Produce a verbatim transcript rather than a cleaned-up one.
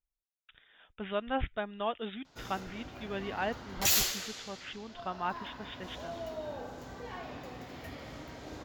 Besonders beim Nord-Süd-Transit über die Alpen hat sich die Situation dramatisch verschlechtert.